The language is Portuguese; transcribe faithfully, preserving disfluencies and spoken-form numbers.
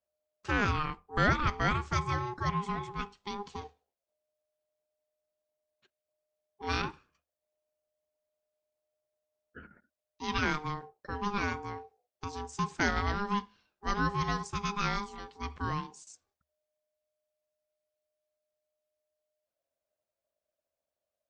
Cara, bora, bora fazer um corajoso Blackpink. Né? Irado, combinado. A gente se fala, vamos ver, vamos ouvir o novo C D dela junto depois.